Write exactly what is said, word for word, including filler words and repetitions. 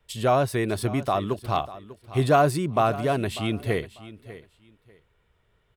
شجاع سے نسبی تعلق تھا، حجازی بادیہ نشین تھے۔